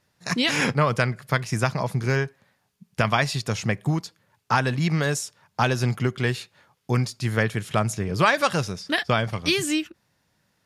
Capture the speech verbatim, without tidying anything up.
Ja. No, und dann packe ich die Sachen auf den Grill, dann weiß ich, das schmeckt gut, alle lieben es, alle sind glücklich und die Welt wird pflanzlicher. So einfach ist es. Ne? So einfach ist Easy. Es.